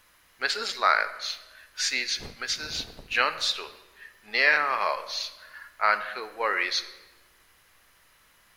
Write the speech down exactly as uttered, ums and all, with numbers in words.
Missus Lyons sees Missus Johnstone near her house and her worries